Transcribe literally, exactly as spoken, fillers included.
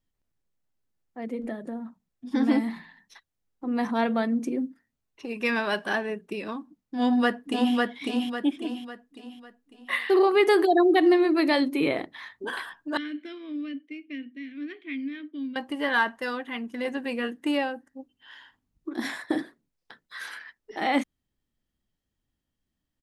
अरे दादा, मैं मैं हार मानती हूँ। ठीक है, मैं बता देती हूँ। मोमबत्ती मोमबत्ती मोमबत्ती मोमबत्ती मोमबत्ती। तो वो भी तो गर्म करने में पिघलती है। ना तो मोमबत्ती करते हैं, मतलब ठंड में आप मोमबत्ती जलाते हो, ठंड के लिए तो पिघलती है वो तो।